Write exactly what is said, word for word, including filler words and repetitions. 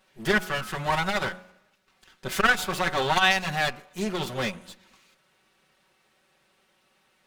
different from one another. The first was like a lion and had eagle's wings.